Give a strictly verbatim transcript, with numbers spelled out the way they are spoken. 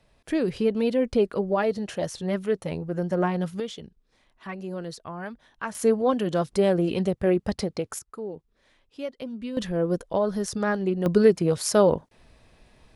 True, he had made her take a wide interest in everything within the line of vision, hanging on his arm as they wandered off daily in their peripatetic school. He had imbued her with all his manly nobility of soul.